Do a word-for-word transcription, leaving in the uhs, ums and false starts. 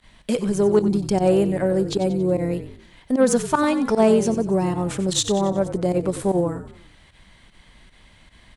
It was a windy day in early January, and there was a fine glaze on the ground from the storm of the day before.